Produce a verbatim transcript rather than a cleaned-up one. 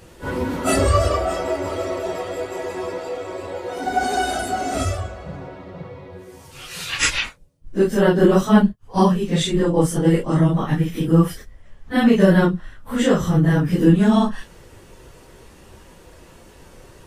دکتر عبدالله خان آهی کشید و با صدای آرام و عمیقی گفت نمیدانم کجا خواندم که دنیا